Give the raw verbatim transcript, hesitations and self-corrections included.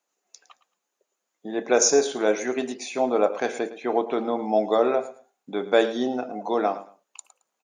Il est placé sous la juridiction de la préfecture autonome mongole de Baïin Golin.